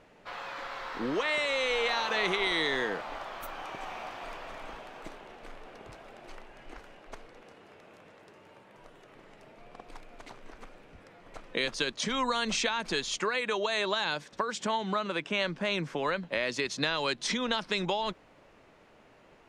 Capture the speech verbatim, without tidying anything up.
Way out of here. It's a two-run shot to straightaway left. First home run of the campaign for him, as it's now a two nothing ball.